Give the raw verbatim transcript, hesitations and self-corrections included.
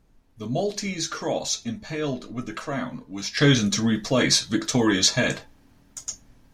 The Maltese cross impaled with the crown was chosen to replace Victoria's head.